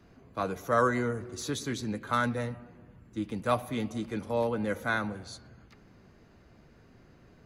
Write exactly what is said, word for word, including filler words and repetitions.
Father Furrier, the sisters in the convent, Deacon Duffy and Deacon Hall and their families,